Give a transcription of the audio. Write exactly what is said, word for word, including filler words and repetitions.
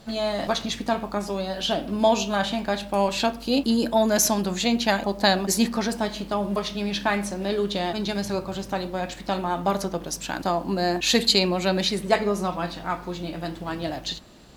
Właśnie szpital pokazuje, że można sięgać po środki i one są do wzięcia, potem z nich korzystać i to właśnie mieszkańcy, my ludzie będziemy z tego korzystali, bo jak szpital ma bardzo dobry sprzęt, to my szybciej możemy się zdiagnozować, a później ewentualnie leczyć.